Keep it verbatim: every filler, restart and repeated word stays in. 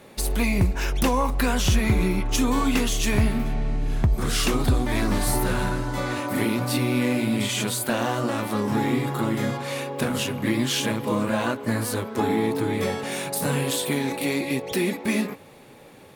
Сплін, покажи, чуєш чи брошу тобі листа від тієї, що стала великою, та вже більше порад не запитує. Знаєш, скільки і ти під